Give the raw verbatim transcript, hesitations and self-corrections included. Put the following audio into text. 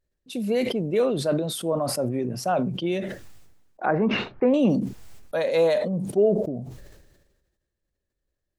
a gente vê que Deus abençoa a nossa vida, sabe? Que a gente tem é, um pouco